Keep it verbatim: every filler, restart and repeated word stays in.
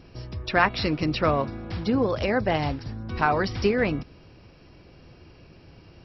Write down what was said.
traction control, dual airbags, power steering,